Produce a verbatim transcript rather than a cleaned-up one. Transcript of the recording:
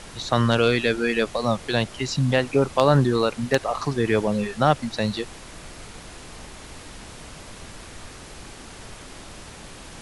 İnsanlara öyle böyle falan filan, kesin gel gör falan diyorlar. Millet akıl veriyor bana öyle. Ne yapayım sence?